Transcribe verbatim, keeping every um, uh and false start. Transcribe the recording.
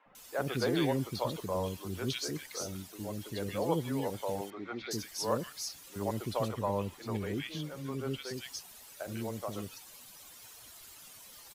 Yeah, today we want to talk about logistics and we want to get an overview of how logistics works. We want to talk about innovation in logistics and we want to understand